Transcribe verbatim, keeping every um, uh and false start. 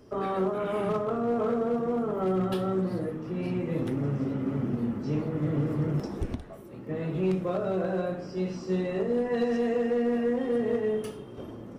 कहीं बख्शिश